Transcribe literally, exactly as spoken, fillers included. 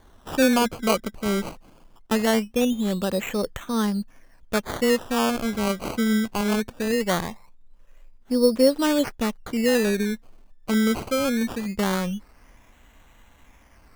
so much about the place, as I've been here but a short time, but so far as I've seen, I like very well. You will give my respect to your lady, and Mister and Missus Brown.